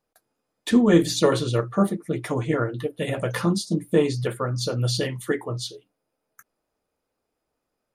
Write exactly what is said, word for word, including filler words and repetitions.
Two-wave sources are perfectly coherent if they have a constant phase difference and the same frequency.